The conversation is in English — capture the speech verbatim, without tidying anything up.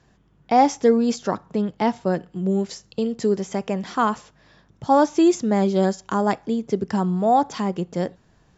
As the restructuring effort moves into the second half, policies measures are likely to become more targeted